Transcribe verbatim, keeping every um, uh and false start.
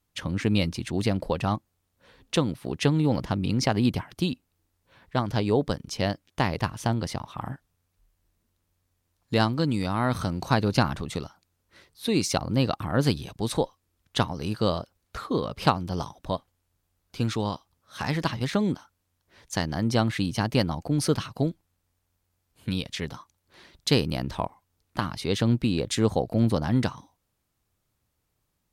城市面积逐渐扩张，政府征用了他名下的一点地，让他有本钱带大三个小孩。两个女儿很快就嫁出去了，最小的那个儿子也不错，找了一个特漂亮的老婆，听说还是大学生呢，在南疆是一家电脑公司打工。你也知道，这年头大学生毕业之后工作难找。